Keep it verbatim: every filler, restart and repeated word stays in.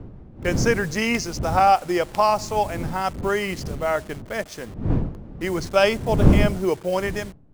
Consider Jesus the, high, the apostle and high priest of our confession. He was faithful to Him who appointed Him,